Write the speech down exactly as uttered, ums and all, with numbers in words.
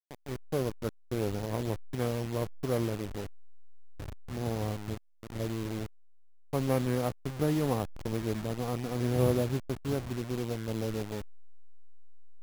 va pure all'aeroporto. Quando hanno a febbraio marzo mi sembra hanno dato la possibilità pure per andare all'aeroporto.